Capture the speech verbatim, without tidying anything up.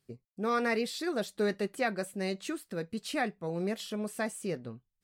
но она решила, что это тягостное чувство – печаль по умершему соседу.